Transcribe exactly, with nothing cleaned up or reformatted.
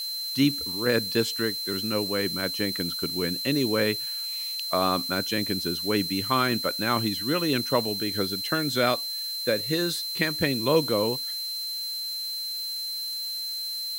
deep red district. There's no way Matt Jenkins could win anyway. Uh, Matt Jenkins is way behind, but now he's really in trouble because it turns out that his campaign logo